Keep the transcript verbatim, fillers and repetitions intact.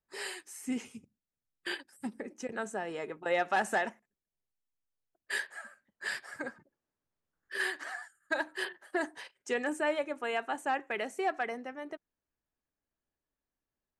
Sí, yo no sabía que podía pasar. Yo no sabía que podía pasar, pero sí, aparentemente